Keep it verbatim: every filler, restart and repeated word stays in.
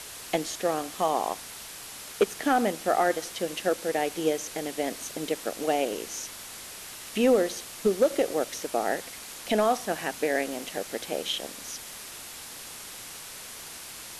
and strong haul. It's common for artists to interpret ideas and events in different ways. Viewers who look at works of art can also have varying interpretations.